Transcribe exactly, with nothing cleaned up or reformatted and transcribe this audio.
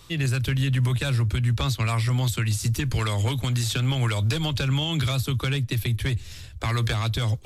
Les ateliers du bocage au Peu du Pin sont largement sollicités pour leur reconditionnement ou leur démantèlement grâce aux collectes effectuées par l'opérateur